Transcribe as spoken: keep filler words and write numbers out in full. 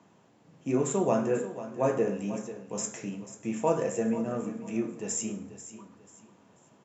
He also wondered why the lift was clean before the examiner reviewed the scene.